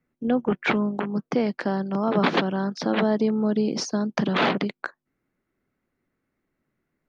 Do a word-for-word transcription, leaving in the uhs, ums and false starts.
no gucunga umutekano w'Abafaransa bari muri Centrafrique